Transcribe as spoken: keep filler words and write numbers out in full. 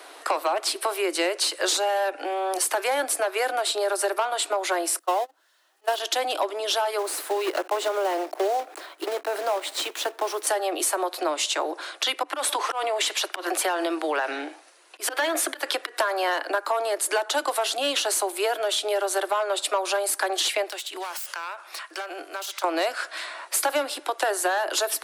i powiedzieć, że stawiając na wierność i nierozerwalność małżeńską, narzeczeni obniżają swój poziom lęku i niepewności przed porzuceniem i samotnością, czyli po prostu chronią się przed potencjalnym bólem. I zadając sobie takie pytanie na koniec, dlaczego ważniejsze są wierność i nierozerwalność małżeńska niż świętość i łaska dla narzeczonych, stawiam hipotezę, że